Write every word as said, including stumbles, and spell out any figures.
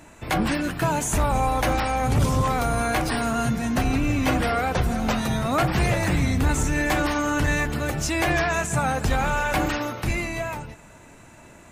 दिल का सौदा हुआ चांदनी रात में, ओ तेरी नजरों ने कुछ ऐसा जादू